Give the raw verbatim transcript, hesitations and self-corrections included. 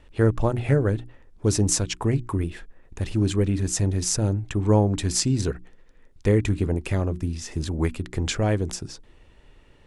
Hereupon Herod was in such great grief that he was ready to send his son to Rome to Caesar, there to give an account of these his wicked contrivances.